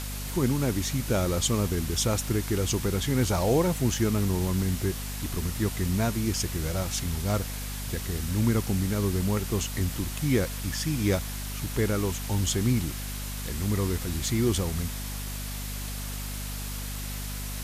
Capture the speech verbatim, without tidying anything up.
Fue en una visita a la zona del desastre que las operaciones ahora funcionan normalmente y prometió que nadie se quedará sin hogar, ya que el número combinado de muertos en Turquía y Siria supera los once mil. El número de fallecidos aumenta.